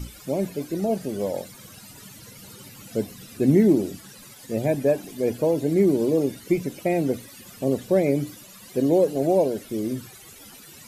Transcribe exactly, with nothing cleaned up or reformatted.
Why take the muscles off? But the mule, they had that, they call it a mule, a little piece of canvas on a frame that lowered in the water, see?